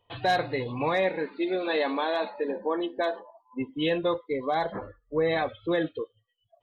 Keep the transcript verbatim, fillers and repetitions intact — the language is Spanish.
Más tarde, Moe recibe una llamada telefónica diciendo que Bart fue absuelto.